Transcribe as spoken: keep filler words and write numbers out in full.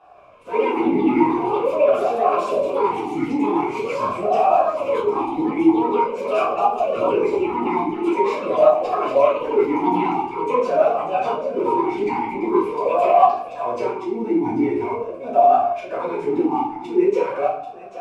厂家成本款面条，看到了是刚刚纠正啊，就得价格。